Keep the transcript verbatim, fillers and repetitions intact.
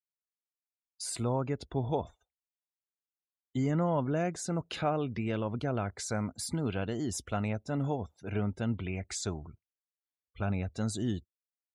Slaget på Hoth. I en avlägsen och kall del av galaxen snurrade isplaneten Hoth runt en blek sol. Planetens yta